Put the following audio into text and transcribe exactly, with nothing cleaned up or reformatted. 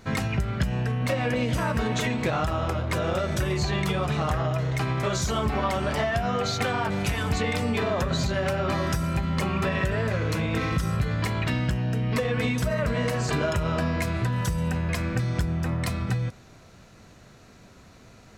Mary, haven't you got a place in your heart for someone else, not counting yourself? Mary, Mary, where is love?